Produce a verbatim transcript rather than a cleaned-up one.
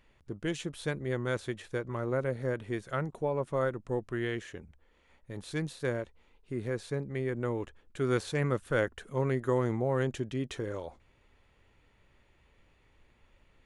The bishop sent me a message that my letter had his unqualified appropriation, and since that he has sent me a note to the same effect, only going more into detail.